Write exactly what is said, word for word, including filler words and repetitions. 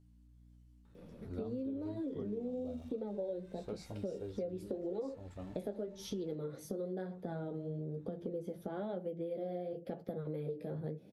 Il film, l'ultima volta che, che ho visto uno è stato al cinema. Sono andata um, qualche mese fa a vedere Captain America al